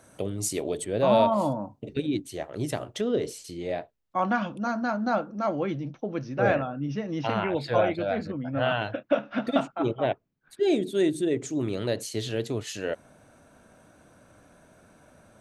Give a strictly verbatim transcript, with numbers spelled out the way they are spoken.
东西，我觉得哦可以讲一讲这些。哦，那那那那那我已经迫不及待对了。你先你先给啊，我是吧？是吧？抛一个最著是吧？名的吧。啊，最著名的，最最最著名的其实就是